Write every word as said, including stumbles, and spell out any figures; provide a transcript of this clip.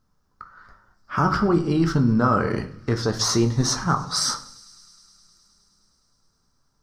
How can we even know if they've seen his house?